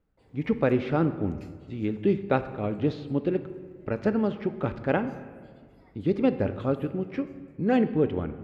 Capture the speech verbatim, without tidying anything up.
یہ چھُ پریشان کُن زِ ییٚلہِ تُہۍ تتھ کالجس متعلق پرٛژن منٛز چھِو کتھ کران ییٚتہِ مےٚ درخاست دیُتمُت چھُ، نانہِ پٲٹھۍ ون۔